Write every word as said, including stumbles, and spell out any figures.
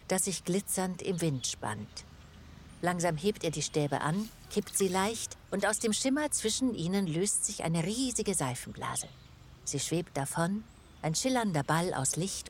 das sich glitzernd im Wind spannt. Langsam hebt er die Stäbe an, kippt sie leicht und aus dem Schimmer zwischen ihnen löst sich eine riesige Seifenblase. Sie schwebt davon, ein schillernder Ball aus Licht